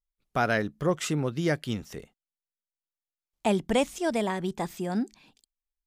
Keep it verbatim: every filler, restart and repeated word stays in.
Para el próximo día quince. El precio de la habitación